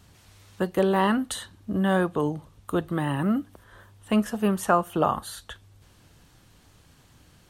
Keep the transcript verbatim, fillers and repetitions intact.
The gallant, noble, good man thinks of himself last.